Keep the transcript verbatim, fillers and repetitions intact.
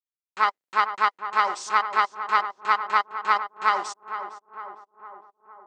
House, house, house, house, house, house, house, house, house.